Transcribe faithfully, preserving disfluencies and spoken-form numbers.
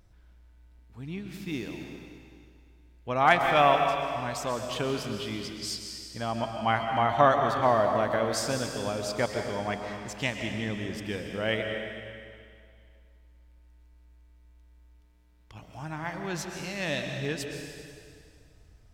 When you feel what I felt when I saw Chosen Jesus, you know, my, my heart was hard, like I was cynical, I was skeptical, I'm like, this can't be nearly as good, right? But when I was in his